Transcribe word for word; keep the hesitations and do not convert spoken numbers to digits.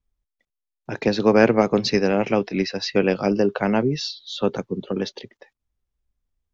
Aquest govern va considerar la utilització legal del cànnabis sota control estricte.